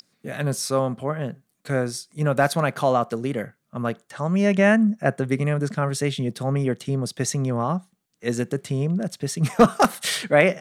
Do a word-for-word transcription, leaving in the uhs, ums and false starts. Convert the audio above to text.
Yeah, and it's so important because, you know, that's when I call out the leader. I'm like, tell me again at the beginning of this conversation, you told me your team was pissing you off. Is it the team that's pissing you off, right?